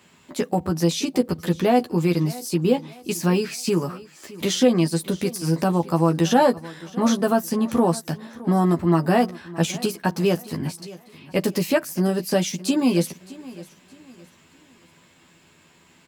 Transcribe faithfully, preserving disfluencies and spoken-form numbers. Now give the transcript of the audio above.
Опыт защиты подкрепляет уверенность в себе и своих силах. Решение заступиться за того, кого обижают, может даваться непросто, но оно помогает ощутить ответственность. Этот эффект становится ощутимее, если